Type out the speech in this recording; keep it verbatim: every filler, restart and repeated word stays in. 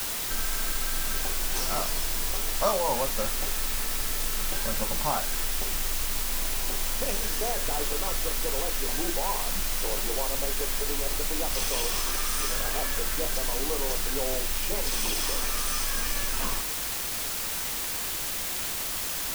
Oh. Oh, whoa, what the? Like with a pot. He said guys are not just going to let you move on, so if you want to make it to the end of the episode, you're going to have to get them a little of the old chin music.